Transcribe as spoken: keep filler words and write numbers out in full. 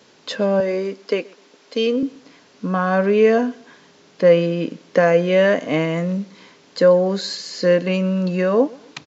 Chao Hick Tin Maria Dyer and Joscelin Yeo